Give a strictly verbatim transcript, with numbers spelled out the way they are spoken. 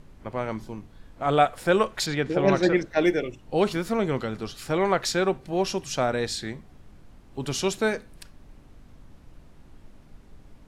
Να πάνε να γαμηθούν. Αλλά θέλω, ξέρεις γιατί θέλω να ξέρω. Καλύτερος. Όχι, δεν θέλω να γίνω καλύτερος. Θέλω να ξέρω πόσο τους αρέσει, ούτως ώστε